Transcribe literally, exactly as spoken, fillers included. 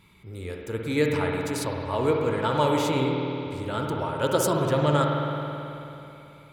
नियंत्रकीय धाडीच्या संभाव्य परिणामाविशीं भिरांत वाडत आसा म्हज्या मनांत.